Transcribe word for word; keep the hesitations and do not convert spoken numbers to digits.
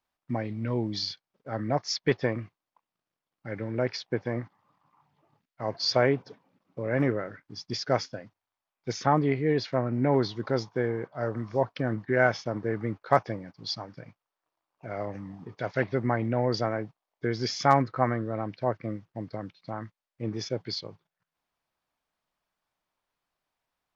my nose. I'm not spitting. I don't like spitting outside or anywhere. It's disgusting. The sound you hear is from a nose because they, I'm walking on grass and they've been cutting it or something. Um, it affected my nose, and I, there's this sound coming when I'm talking from time to time in this episode.